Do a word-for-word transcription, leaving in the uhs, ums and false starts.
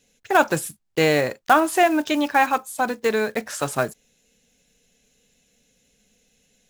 ピラティスって男性向けに開発されてるエクササイズ